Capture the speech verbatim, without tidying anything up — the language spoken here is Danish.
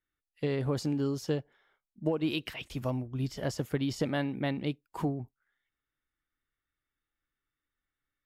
øh, hos en ledelse, hvor det ikke rigtig var muligt. Altså fordi simpelthen man ikke kunne